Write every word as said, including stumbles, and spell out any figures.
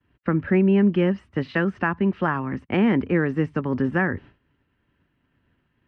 From premium gifts to show-stopping flowers and irresistible desserts,